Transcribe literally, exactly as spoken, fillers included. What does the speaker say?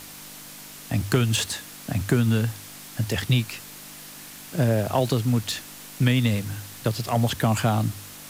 en kunst en kunde en techniek uh, altijd moet meenemen. Dat het anders kan gaan